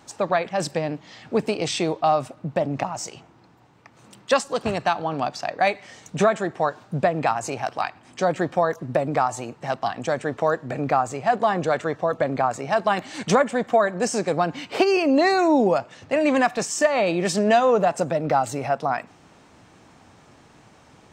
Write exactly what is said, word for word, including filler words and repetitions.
the right has been with the issue of Benghazi. Just looking at that one website, right? Drudge Report, Benghazi headline. Drudge Report, Benghazi headline. Drudge Report, Benghazi headline. Drudge Report, Benghazi headline. Drudge Report, this is a good one. He knew. They didn't even have to say. You just know that's a Benghazi headline.